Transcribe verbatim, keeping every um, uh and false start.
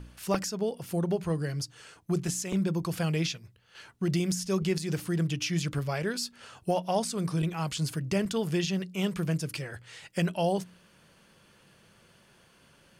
flexible, affordable programs with the same biblical foundation. Redeem still gives you the freedom to choose your providers, while also including options for dental, vision, and preventive care, and all